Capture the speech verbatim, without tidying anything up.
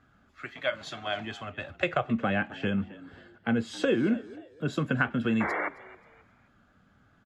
For if you're going somewhere and just want a bit of pick up and play action, and as soon as something happens we need to